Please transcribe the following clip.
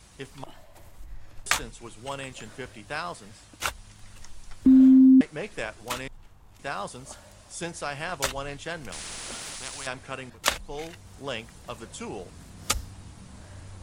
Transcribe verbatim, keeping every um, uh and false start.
if my distance was one inch and fifty thousandths, I might make that one inch and thousandths since I have a one inch end mill. That way I'm cutting with the full length of the tool